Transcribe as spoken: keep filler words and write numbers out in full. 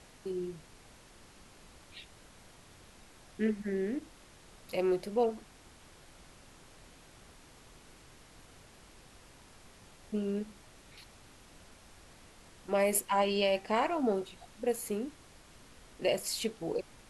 Sim. Uhum. É muito bom. Sim. Mas aí é caro a mão de obra, sim. Desse, tipo.